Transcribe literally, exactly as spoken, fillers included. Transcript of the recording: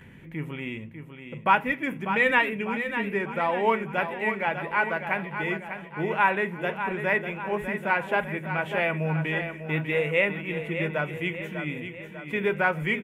But it is the manner in which candidates are warned that anger the other candidates who allege that presiding officer Shadrack Mashaya Mombe had a hand in Chindeda's victory. Chindeda's victory